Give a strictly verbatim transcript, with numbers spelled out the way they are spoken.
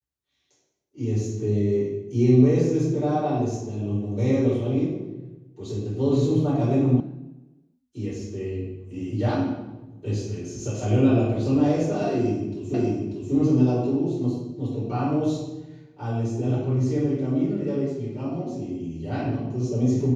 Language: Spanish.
Y este, y en vez de esperar al, este, a los bomberos o alguien, pues entre todos hicimos una cadena humana y este, y ya, este, sa- salió la, la persona esta y pues, y, pues, fuimos en el autobús, nos, nos topamos al, este, a la policía en el camino, ya le explicamos y ya, ¿no? Entonces también sí fue